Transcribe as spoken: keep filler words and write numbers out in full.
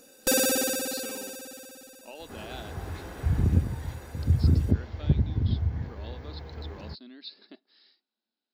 So, all of that is terrifying news for all of us because we're all sinners.